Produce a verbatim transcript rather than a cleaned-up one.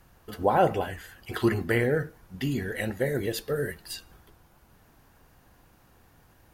with wildlife including bear, deer and various birds.